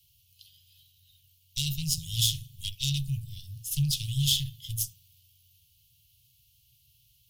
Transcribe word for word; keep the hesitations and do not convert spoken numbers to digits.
阿方索一世为阿拉贡国王封朝一世儿子。